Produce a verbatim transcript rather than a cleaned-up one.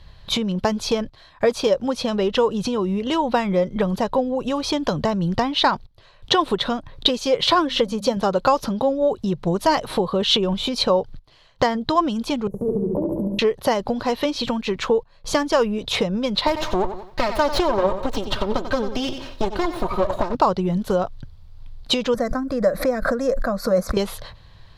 居民搬迁，而且目前维州已经有逾六万人仍在公屋优先等待名单上。政府称，这些上世纪建造的高层公屋已不再符合使用需求。但多名建筑工程师在公开分析中指出，相较于全面拆除，改造旧楼不仅成本更低，也更符合环保的原则。居住在当地的菲亚克列告诉 S B S，